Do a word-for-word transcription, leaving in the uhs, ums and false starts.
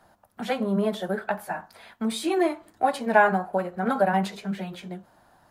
уже не имеет живых отца. Мужчины очень рано уходят, намного раньше, чем женщины.